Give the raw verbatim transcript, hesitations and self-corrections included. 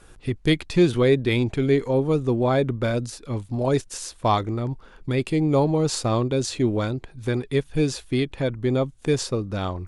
He picked his way daintily over the wide beds of moist sphagnum, making no more sound as he went than if his feet had been of thistledown.